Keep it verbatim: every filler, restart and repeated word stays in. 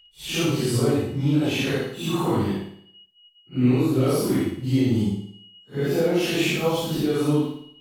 Щенки звали не иначе, как Тихоня. Ну, здравствуй, гений. Хотя раньше я считал, что тебя зовут